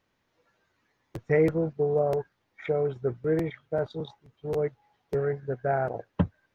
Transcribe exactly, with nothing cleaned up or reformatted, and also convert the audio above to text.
The table below shows the British vessels deployed during the battle.